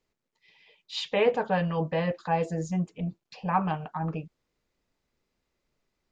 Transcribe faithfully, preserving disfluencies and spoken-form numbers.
Spätere Nobelpreise sind in Klammern angegeben.